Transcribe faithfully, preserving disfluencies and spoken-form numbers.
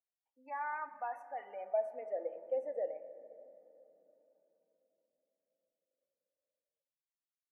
या बस कर लें, बस में चलें, कैसे चलें?